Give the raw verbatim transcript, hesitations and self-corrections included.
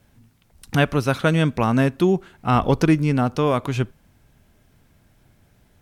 najprv zachraňujem planétu a o tri dní na to akože